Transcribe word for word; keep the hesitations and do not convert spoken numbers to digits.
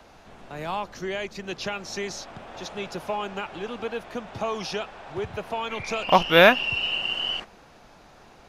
They are creating the chances. Just need to find that little bit of composure with the final touch. Ah be.